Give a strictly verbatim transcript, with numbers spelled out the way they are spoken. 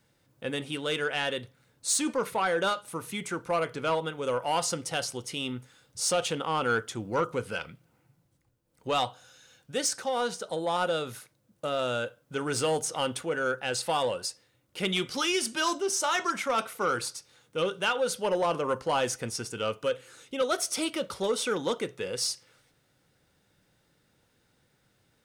And then he later added, super fired up for future product development with our awesome Tesla team. Such an honor to work with them. Well, this caused a lot of uh, the results on Twitter as follows. Can you please build the Cybertruck first? Though that was what a lot of the replies consisted of. But, you know, let's take a closer look at this.